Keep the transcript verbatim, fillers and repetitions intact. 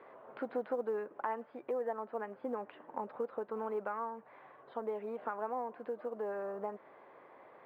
tout autour de Annecy et aux alentours d'Annecy, donc entre autres Thonon-les-Bains, Chambéry, enfin vraiment tout autour de, d'Annecy.